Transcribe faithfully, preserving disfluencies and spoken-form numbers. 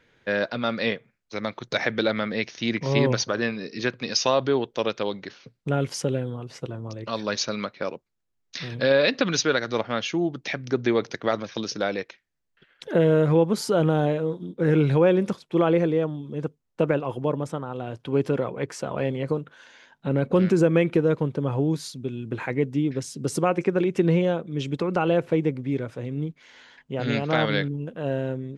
ام ام اي. زمان كنت احب الام ام اي كثير كثير، اوه. بس بعدين جتني اصابة واضطريت اوقف. لا، الف سلامة الف سلامة عليك. الله يسلمك يا رب. مم. آه، انت بالنسبة لك عبد الرحمن، شو بتحب تقضي وقتك بعد ما تخلص اللي عليك؟ أه هو بص، انا الهواية اللي انت كنت بتقول عليها، اللي هي م- انت بتتابع الاخبار مثلا على تويتر او اكس او ايا يكن. انا كنت مم. زمان كده كنت مهووس بال- بالحاجات دي، بس بس بعد كده لقيت ان هي مش بتعود عليا فايدة كبيرة، فاهمني؟ يعني مم. انا فاهم عليك.